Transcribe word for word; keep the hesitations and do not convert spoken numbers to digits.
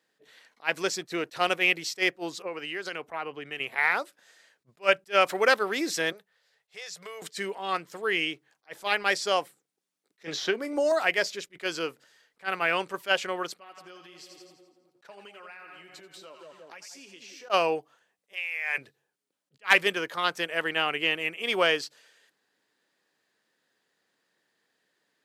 I've listened to a ton of Andy Staples over the years. I know probably many have. But uh, for whatever reason, his move to On three, I find myself consuming more, I guess just because of kind of my own professional responsibilities, combing around YouTube. So I see his show and dive into the content every now and again. And anyways,